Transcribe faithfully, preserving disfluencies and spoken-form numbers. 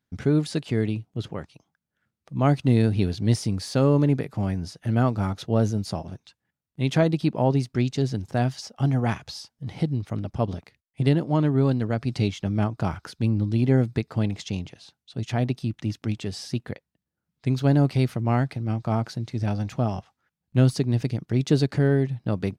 Improved security was working. But Mark knew he was missing so many Bitcoins and Mt. Gox was insolvent. And he tried to keep all these breaches and thefts under wraps and hidden from the public. He didn't want to ruin the reputation of Mt. Gox being the leader of Bitcoin exchanges, so he tried to keep these breaches secret. Things went okay for Mark and Mt. Gox in two thousand twelve. No significant breaches occurred, no big